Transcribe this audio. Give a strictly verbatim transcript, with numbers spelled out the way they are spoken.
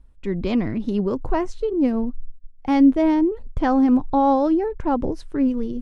After dinner he will question you, and then tell him all your troubles freely.